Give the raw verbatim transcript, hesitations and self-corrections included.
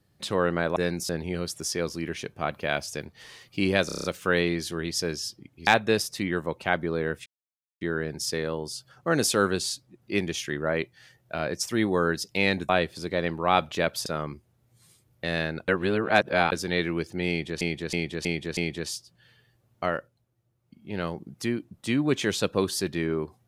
mentor in my life, and he hosts the Sales Leadership Podcast. And he has a phrase where he says, add this to your vocabulary if you're in sales or in a service industry, right? Uh, it's three words, and life. Is a guy named Rob Jepson. And it really resonated with me. Just, me, just, me, just, me, just, me, just are, you know, do, do what you're supposed to do